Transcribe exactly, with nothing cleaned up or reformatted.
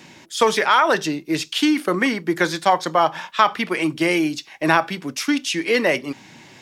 Sociology is key for me because it talks about how people engage and how people treat you in that.